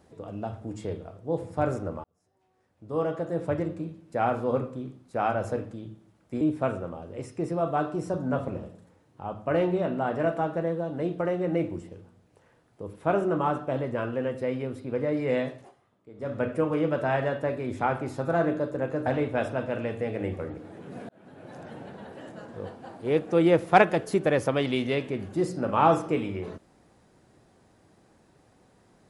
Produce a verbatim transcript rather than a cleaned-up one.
तो अल्लाह पूछेगा वो फ़र्ज़ नमाज, दो रकतें फ़जर की, चार ज़ोहर की, चार असर की, तीन फ़र्ज़ नमाज है, इसके सिवा बाकी सब नफल है। आप पढ़ेंगे अल्लाह अजर अता करेगा, नहीं पढ़ेंगे नहीं पूछेगा। तो फ़र्ज़ नमाज पहले जान लेना चाहिए। उसकी वजह यह है कि जब बच्चों को ये बताया जाता है कि इशा की सत्रह रकत रकत पहले ही फैसला कर लेते हैं कि नहीं पढ़नी। तो एक तो ये फ़र्क अच्छी तरह समझ लीजिए कि जिस नमाज के लिए